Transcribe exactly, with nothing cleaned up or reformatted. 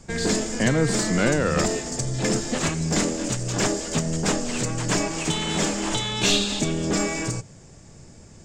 And a snare.